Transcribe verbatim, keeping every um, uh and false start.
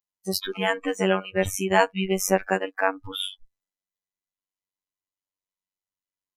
estudiantes de la universidad vive cerca del campus.